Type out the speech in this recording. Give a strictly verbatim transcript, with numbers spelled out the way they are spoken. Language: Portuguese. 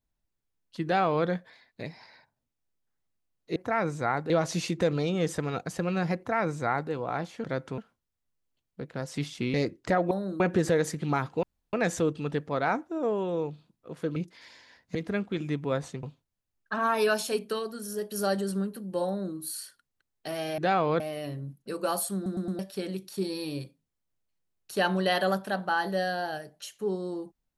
Que da hora. É, retrasada. Eu assisti também essa semana, a semana retrasada, eu acho, pra tu. Foi que eu assisti. É, tem algum episódio assim que marcou nessa última temporada ou, ou foi bem, bem tranquilo, de boa assim? Ah, eu achei todos os episódios muito bons. Da hora. Eu gosto muito daquele que, que a mulher ela trabalha, tipo.